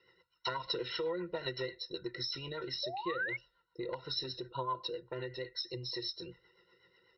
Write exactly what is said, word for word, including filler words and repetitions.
After assuring Benedict that the casino is secure, the officers depart at Benedict's insistence.